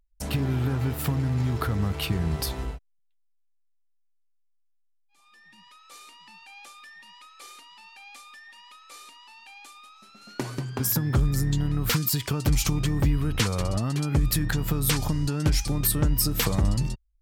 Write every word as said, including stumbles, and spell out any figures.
Skill-Level von einem Newcomer-Kind. Bist am Grinsen, denn du fühlst dich grad im Studio wie Riddler. Analytiker versuchen deine Spuren zu entziffern.